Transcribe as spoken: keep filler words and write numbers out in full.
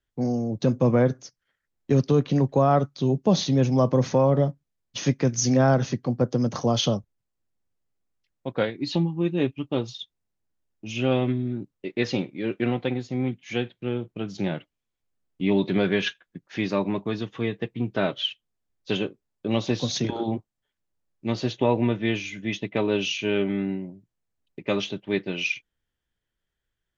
com o tempo aberto. Eu estou aqui no quarto, posso ir mesmo lá para fora, fico a desenhar, fico completamente relaxado. Ok, isso é uma boa ideia, por acaso. Já, hum, é é assim, eu, eu não tenho assim muito jeito para para desenhar. E a última vez que, que fiz alguma coisa foi até pintar. Ou seja, eu não sei se Consigo. tu, não sei se tu alguma vez viste aquelas, hum, aquelas estatuetas